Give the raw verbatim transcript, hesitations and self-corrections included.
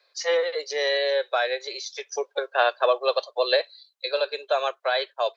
হচ্ছে এই যে বাইরের যে স্ট্রিট ফুড খাবারগুলোর কথা বললে, এগুলো কিন্তু আমার প্রায় খাওয়া